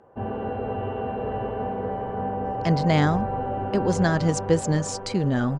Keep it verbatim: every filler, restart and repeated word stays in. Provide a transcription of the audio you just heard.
And now, it was not his business to know.